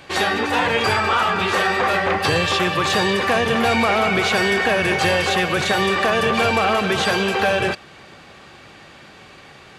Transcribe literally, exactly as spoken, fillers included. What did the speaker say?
Shankar Namami Shankar, Jai Shiv Shankar Namami Shankar, Jai Shiv Shankar Namami Shankar.